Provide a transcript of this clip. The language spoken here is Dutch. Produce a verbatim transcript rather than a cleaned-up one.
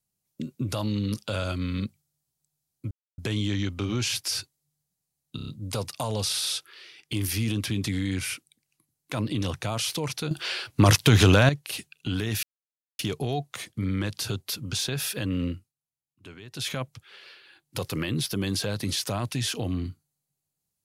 dan um, ben je je bewust dat alles in vierentwintig uur kan in elkaar storten, maar tegelijk leef je ook met het besef en de wetenschap dat de mens, de mensheid in staat is om